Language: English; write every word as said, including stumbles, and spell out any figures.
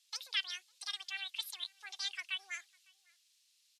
Banks and Gabrielle, together with drummer Chris Stewart, formed a band called Garden Wall.